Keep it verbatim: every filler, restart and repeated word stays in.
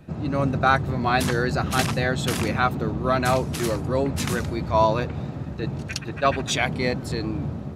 You know, in the back of my mind, there is a hunt there, so if we have to run out, do a road trip, we call it, to, to double check it and